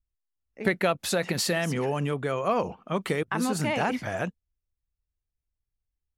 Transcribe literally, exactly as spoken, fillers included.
pick up Second Samuel and you'll go, oh, okay, this I'm isn't okay. that bad.